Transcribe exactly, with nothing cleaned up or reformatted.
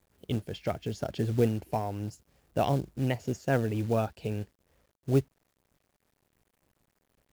infrastructure such as wind farms that aren't necessarily working with